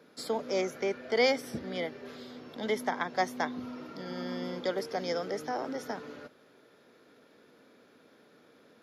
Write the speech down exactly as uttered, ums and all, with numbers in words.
Eso es de tres. Miren. ¿Dónde está? Acá está. Mm, yo lo escaneé. ¿Dónde está? ¿Dónde está?